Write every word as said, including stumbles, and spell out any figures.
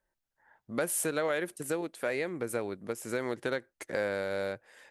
بس لو عرفت ازود في ايام بزود، بس زي ما قلت لك آه